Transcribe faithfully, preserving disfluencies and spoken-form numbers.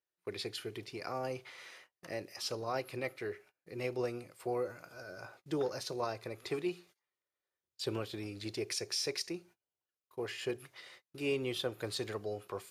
forty-six fifty Ti, and S L I connector, enabling for uh, dual S L I connectivity, similar to the G T X six sixty. Of course, should gain you some considerable performance.